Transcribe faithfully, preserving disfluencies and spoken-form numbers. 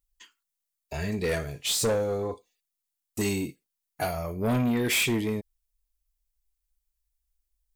Nine damage. So the uh, one you're shooting